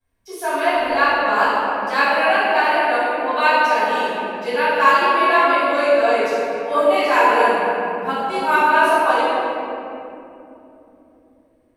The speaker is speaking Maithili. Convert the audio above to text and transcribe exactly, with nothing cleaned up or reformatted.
किछु समय भेलाक बाद जागरणक कार्यक्रम होयबाक चाही, जेना काली मेलामे होइत अछि, ओहने जागरण, भक्ति भावनासँ परिपूर्ण।